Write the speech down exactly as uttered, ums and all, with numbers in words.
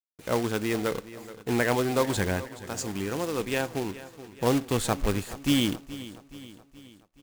Άκουσα τι είναι να κάνω ότι δεν το άκουσα κάτι. Τα συμπληρώματα τα οποία έχουν όντως αποδειχτεί